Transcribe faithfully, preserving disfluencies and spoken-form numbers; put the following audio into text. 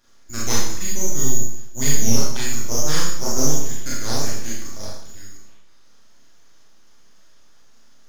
But people who we want to program are willing to sit down and take the class to do this.